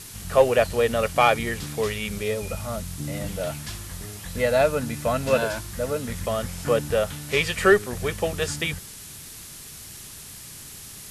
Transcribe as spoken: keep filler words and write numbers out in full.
Cole would have to wait another five years before he'd even be able to hunt. And uh, yeah, that wouldn't be fun, would no. it? That wouldn't be fun. But uh, he's a trooper. We pulled this Steve